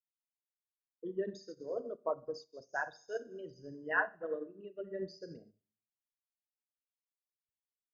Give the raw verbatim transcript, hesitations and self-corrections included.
El llançador no pot desplaçar-se més enllà de la línia del llançament.